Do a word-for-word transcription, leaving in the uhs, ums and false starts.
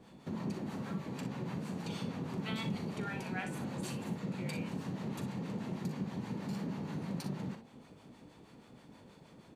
then during the rest of the season period.